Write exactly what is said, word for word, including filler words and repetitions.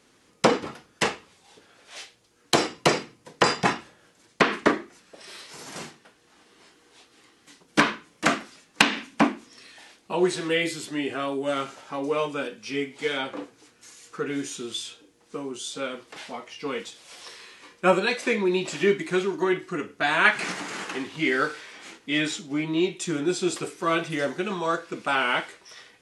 Always amazes me how uh, how well that jig uh, produces those uh, box joints. Now the next thing we need to do, because we're going to put a back in here, is we need to, and this is the front here, I'm going to mark the back,